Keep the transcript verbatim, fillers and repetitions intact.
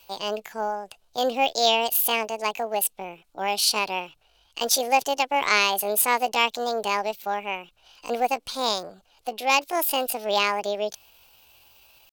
and cold. In her ear it sounded like a whisper or a shudder, and she lifted up her eyes and saw the darkening dell before her, and with a pang, the dreadful sense of reality returned.